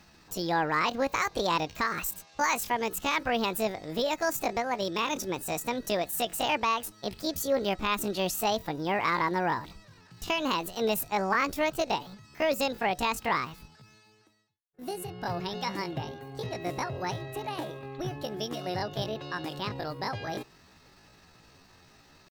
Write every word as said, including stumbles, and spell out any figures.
to your ride without the added cost. Plus, from its comprehensive vehicle stability management system to its six airbags, it keeps you and your passengers safe when you're out on the road. Turn heads in this Elantra today. Cruise in for a test drive. Visit Pohanka Hyundai, King of the Beltway, today. We're conveniently located on the Capital Beltway